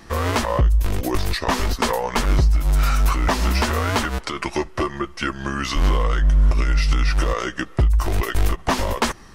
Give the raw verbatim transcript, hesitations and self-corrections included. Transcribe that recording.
Wurst Schale ist auch nicht. Richtig geil gibt es Rüppe mit Gemüseteig. Richtig geil gibt es korrekte Braten.